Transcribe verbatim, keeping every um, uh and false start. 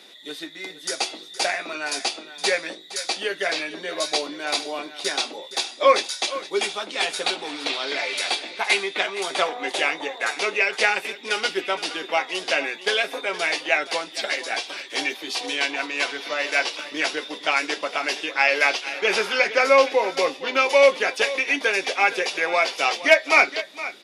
You see, D J Simon and Jimmy, you can never born now one can born. Oh, well, if I can't say about you know I like that. Because anytime you want to help me, can't get that. No girl can't sit in my feet and put it on the internet. Tell us that my girl can't try that. Any fish me and me have to fry that. Me have to put on the pot and make it island. This is like a low bow, but we know about you. Check the internet or check the WhatsApp. Get man!